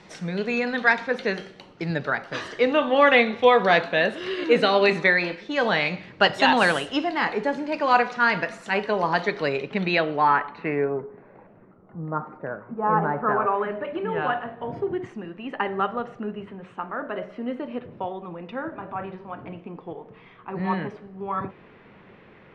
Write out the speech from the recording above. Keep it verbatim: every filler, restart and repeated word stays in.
Smoothie in the breakfast is in the breakfast in the morning for breakfast is always very appealing, but similarly, yes. even that, it doesn't take a lot of time, but psychologically it can be a lot to muster yeah, in myself. throw it all in. But you know yeah. what? Also with smoothies, I love love smoothies in the summer, but as soon as it hit fall and the winter, my body doesn't want anything cold. I mm. want this warm